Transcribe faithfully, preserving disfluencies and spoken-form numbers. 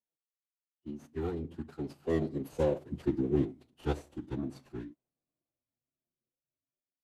He's going to transform himself into the wind just to demonstrate.